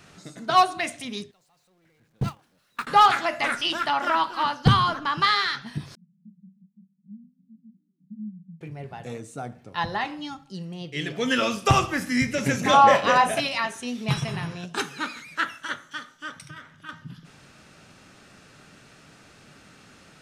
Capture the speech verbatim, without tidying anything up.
Dos vestiditos azules. Dos, dos suétercitos rojos. Dos, mamá. Primer varón. Exacto. Al año y medio. Y le pone los dos vestiditos escogidos. No, así, así me hacen a mí.